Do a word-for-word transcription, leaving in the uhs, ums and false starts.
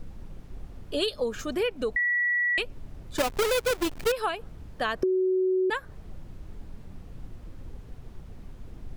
এই ওষুধের দোকানে চকোলেটও বিক্রি হয় তা তো না।